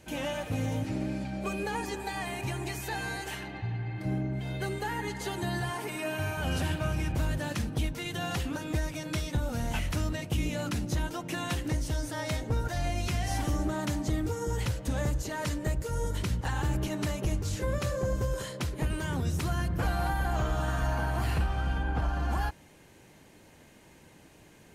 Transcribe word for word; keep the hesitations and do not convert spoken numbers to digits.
무너진 나의 경계선 넌 나를 쫓는라이야 절망의 바닥은 깊이도 망각의 미로에 아픔의 기억은 자독한 내 천사의 노래 수많은 질문 되찾은 내 꿈 I can make it true And now it's like